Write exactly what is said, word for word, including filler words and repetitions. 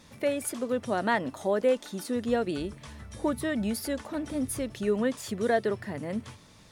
페이스북을 포함한 거대 기술 기업이 호주 뉴스 콘텐츠 비용을 지불하도록 하는